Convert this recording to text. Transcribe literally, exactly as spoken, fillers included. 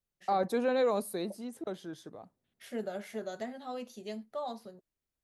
啊，就是那种随机测试是吧？是的，是的，但是它会提前告诉你。